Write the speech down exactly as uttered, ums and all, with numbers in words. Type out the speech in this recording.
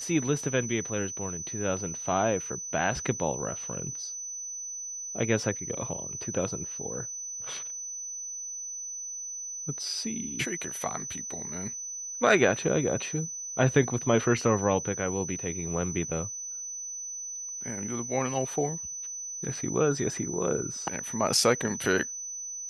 see list of N B A players born in two thousand five for Basketball Reference. I guess I could go, hold on, two thousand four. Let's see. I'm sure you could find people, man. I got you, I got you. I think with my first overall pick, I will be taking Wemby, though. Damn, you were born in oh four? Yes, he was. Yes, he was. And for my second pick,